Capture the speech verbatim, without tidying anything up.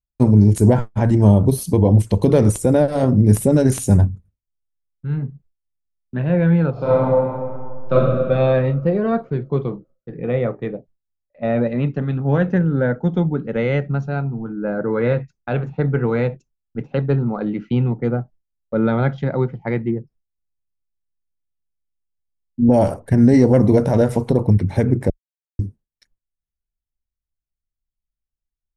من السباحة دي، ما بص ببقى مفتقدها للسنة، من السنة للسنة. امم ما هي جميلة الصراحة. طب آه، انت ايه رأيك في الكتب، في القراية وكده؟ آه، يعني انت من هواة الكتب والقرايات مثلا والروايات؟ هل بتحب الروايات؟ بتحب المؤلفين وكده، ولا مالكش قوي في الحاجات دي؟ لا، كان ليا برضو جت عليا فترة كنت بحب